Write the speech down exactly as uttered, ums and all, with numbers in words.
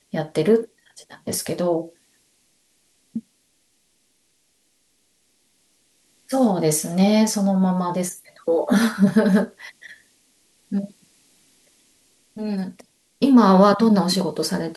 やってるって感じなんですけど、そうですね、そのままですけど。うん、うん。今はどんなお仕事され